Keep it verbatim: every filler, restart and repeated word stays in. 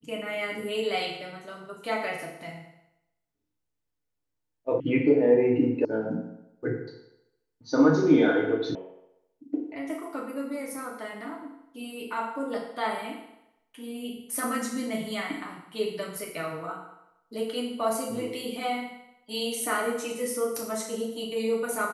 कहना यार यही लाइफ है, मतलब हम लोग क्या कर सकते हैं। अब ये तो है ही कि क्या, बट समझ नहीं आ रही कब से। यार देखो कभी कभी ऐसा होता है ना कि आपको लगता है कि समझ में नहीं आया कि एकदम से क्या हुआ, लेकिन पॉसिबिलिटी है कि सारी चीजें सोच समझ के ही की गई हो, बस आप